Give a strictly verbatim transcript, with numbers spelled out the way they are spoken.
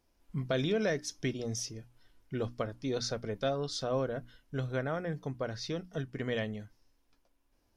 Valió la experiencia, los partidos apretados ahora los ganaban en comparación al primer año.